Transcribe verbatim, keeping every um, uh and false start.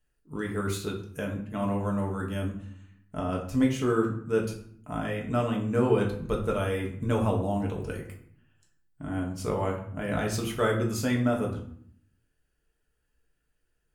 rehearsed it and gone over and over again uh, to make sure that I not only know it, but that I know how long it'll take. And so I, I, I subscribe to the same method.